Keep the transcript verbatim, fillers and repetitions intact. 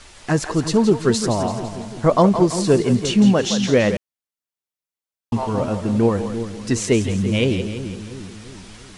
As Clotilda foresaw, her uncle stood in too much dread of the Emperor of the North to say him nay.